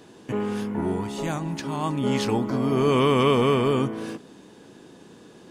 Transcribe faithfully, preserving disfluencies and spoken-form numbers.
我想唱一首歌。